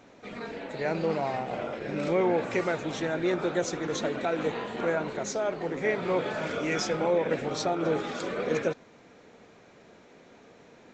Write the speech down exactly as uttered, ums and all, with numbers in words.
creando una, un nuevo esquema de funcionamiento que hace que los alcaldes puedan cazar, por ejemplo, y de ese modo reforzando el